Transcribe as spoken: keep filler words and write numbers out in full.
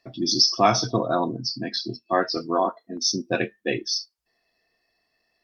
It uses classical elements mixed with parts of rock and synthetic bass.